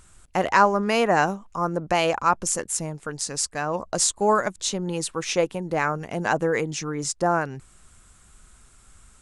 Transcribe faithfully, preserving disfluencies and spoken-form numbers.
At Alameda, on the bay opposite San Francisco, a score of chimneys were shaken down and other injuries done.